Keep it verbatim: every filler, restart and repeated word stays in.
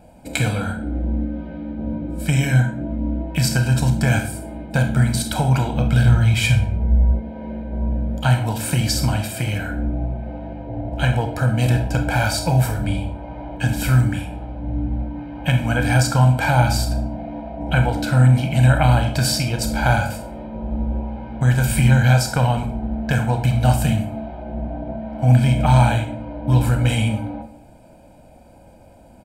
Killer. Fear is the little death that brings total obliteration. I will face my fear. I will permit it to pass over me and through me. And when it has gone past, I will turn the inner eye to see its path. Where the fear has gone, there will be nothing. Only I will remain.